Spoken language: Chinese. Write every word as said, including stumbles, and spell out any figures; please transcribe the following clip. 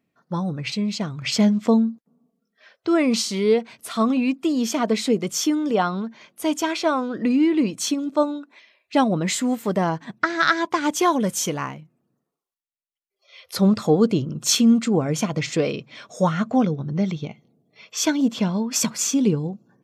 往我们身上扇风，顿时藏于地下的水的清凉，再加上缕缕清风，让我们舒服地啊啊大叫了起来。从头顶倾注而下的水划过了我们的脸，像一条小溪流，